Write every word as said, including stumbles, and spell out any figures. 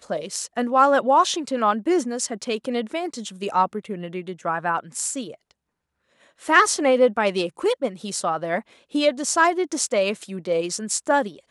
place, and while at Washington on business had taken advantage of the opportunity to drive out and see it. Fascinated by the equipment he saw there, he had decided to stay a few days and study it.